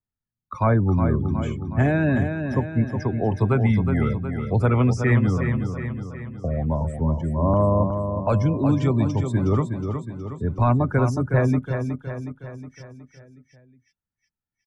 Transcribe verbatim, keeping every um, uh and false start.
Kayboluyormuş. He, çok çok, çok ortada değil diyor. O tarafını sevmiyorum. Ondan sonra Acun Ilıcalı'yı çok seviyorum. E, parmak arası terlik.